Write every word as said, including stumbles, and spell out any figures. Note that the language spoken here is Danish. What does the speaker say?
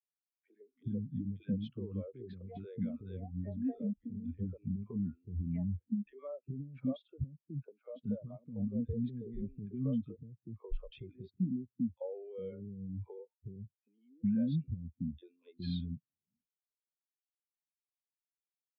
Eller med et stort øjeblik, som jeg sidder i gang med, eller lægger den på hylden. Det var den første, den første af mange punkter, i dag skal igennem. Det første på top ti-listen. Og øh, på niende pladsen, Dylan Ries.